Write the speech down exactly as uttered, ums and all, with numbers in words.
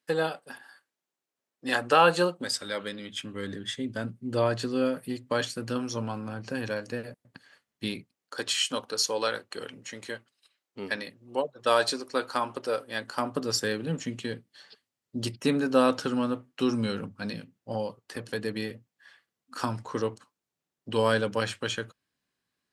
Mesela, ya, dağcılık mesela benim için böyle bir şey. Ben dağcılığa ilk başladığım zamanlarda herhâlde bir kaçış noktası olarak gördüm. Çünkü, Hı. hani, bu arada dağcılıkla kampı da, yani, kampı da sayabilirim çünkü gittiğimde dağa tırmanıp durmuyorum. Hani, o tepede bir kamp kurup doğayla baş başa